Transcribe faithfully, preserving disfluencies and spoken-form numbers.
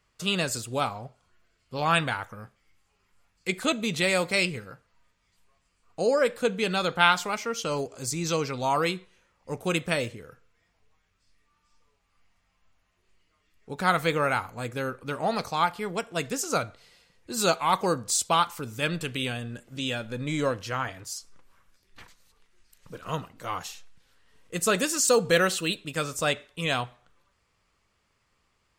Martinez as well, the linebacker. It could be J O K here. Or it could be another pass rusher, so Azeez Ojulari or Kwity Paye here. We'll kind of figure it out. Like, they're they're on the clock here. What? Like, this is a this is an awkward spot for them to be in, the uh, the New York Giants. But oh my gosh, it's like this is so bittersweet because it's like, you know,